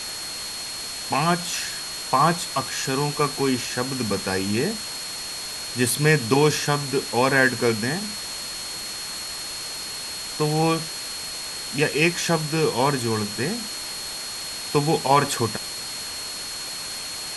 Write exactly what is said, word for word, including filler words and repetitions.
पांच पांच अक्षरों का कोई शब्द बताइए जिसमें दो शब्द और ऐड कर दें तो वो, या एक शब्द और जोड़ दें तो वो और छोटा।